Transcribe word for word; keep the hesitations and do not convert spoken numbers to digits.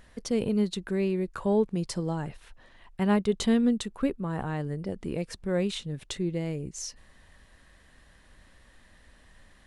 It in a degree recalled me to life, and I determined to quit my island at the expiration of two days.